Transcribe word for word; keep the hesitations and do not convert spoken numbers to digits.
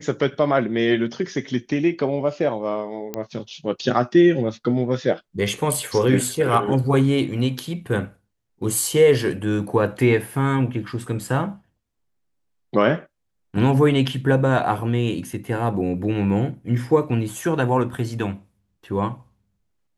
ça peut être pas mal. Mais le truc, c'est que les télés, comment on va faire? On va, on va faire, on va pirater, on va, comment on va faire? Ben, je pense qu'il faut C'est, réussir à c'est- envoyer une équipe au siège de quoi, T F un ou quelque chose comme ça. Ouais, On envoie une équipe là-bas armée, et cetera. Bon, au bon moment. Une fois qu'on est sûr d'avoir le président, tu vois.